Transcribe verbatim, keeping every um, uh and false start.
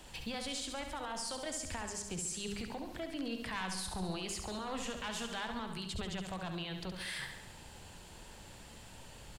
E a gente vai falar sobre esse caso específico e como prevenir casos como esse, como ajudar uma vítima de afogamento